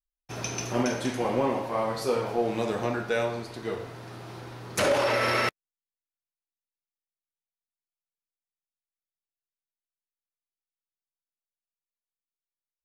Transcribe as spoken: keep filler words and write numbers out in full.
I'm at two point one on five. I still have a whole another hundred thousands to go.